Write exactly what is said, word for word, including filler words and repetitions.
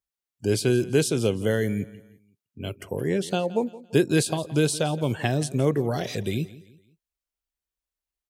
This is this is a very notorious album. This this, this album has notoriety.